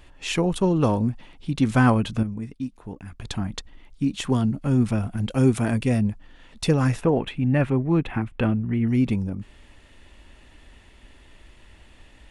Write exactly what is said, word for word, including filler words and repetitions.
Short or long, he devoured them with equal appetite, each one over and over again, till I thought he never would have done rereading them.